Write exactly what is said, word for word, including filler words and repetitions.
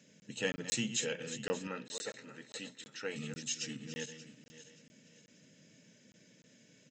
became a teacher in a government secondary teacher training institute near